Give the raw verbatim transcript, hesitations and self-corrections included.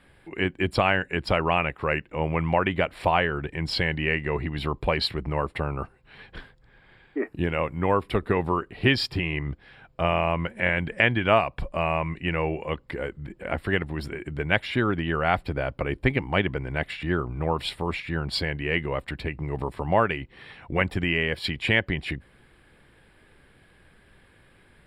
it, it's it's ironic, right? When Marty got fired in San Diego, he was replaced with Norv Turner. Yeah. You know, Norv took over his team um, and ended up, um, you know, uh, I forget if it was the, the next year or the year after that, but I think it might have been the next year. Norv's first year in San Diego after taking over for Marty, went to the A F C Championship